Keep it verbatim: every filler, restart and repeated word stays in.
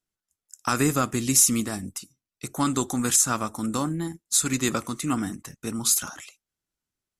Aveva bellissimi denti e quando conversava con donne sorrideva continuamente per mostrarli.